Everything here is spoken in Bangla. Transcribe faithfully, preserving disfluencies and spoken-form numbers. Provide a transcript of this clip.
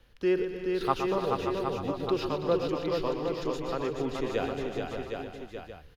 শাসনামলে গুপ্ত সাম্রাজ্যটি সর্বোচ্চ স্থানে পৌঁছে যায়।